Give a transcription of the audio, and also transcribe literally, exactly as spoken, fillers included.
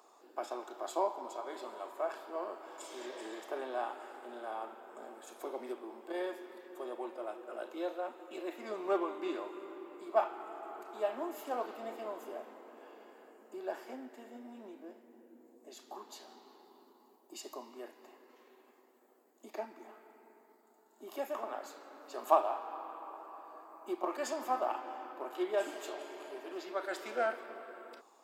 Pasa lo que pasó, como sabéis, un naufragio, el, el estar en la, en la... se fue comido por un pez, fue devuelto a la, a la tierra y recibe un nuevo envío. Y va, y anuncia lo que tiene que anunciar. Y la gente de Nínive escucha y se convierte. Y cambia. ¿Y qué hace Jonás? Se enfada. ¿Y por qué se enfada? Porque había dicho que Dios iba a castigar